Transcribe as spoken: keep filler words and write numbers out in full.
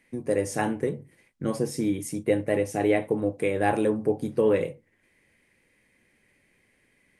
interesante. No sé si, si te interesaría como que darle un poquito de,